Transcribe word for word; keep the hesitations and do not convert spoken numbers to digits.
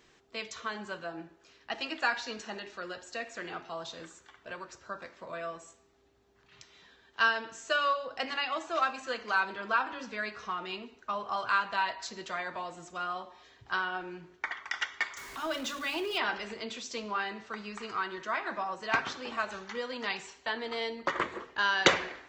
They have tons of them. I think it's actually intended for lipsticks or nail polishes, but it works perfect for oils. Um, so, and then I also obviously like lavender. Lavender is very calming. I'll, I'll add that to the dryer balls as well. Um, oh, and geranium is an interesting one for using on your dryer balls. It actually has a really nice feminine um,